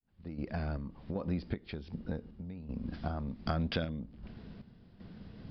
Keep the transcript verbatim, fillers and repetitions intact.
the um, what these pictures uh, mean, um, and um,